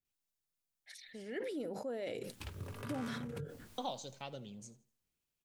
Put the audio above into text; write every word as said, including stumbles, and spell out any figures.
食品会用它吗？刚好是他的名字。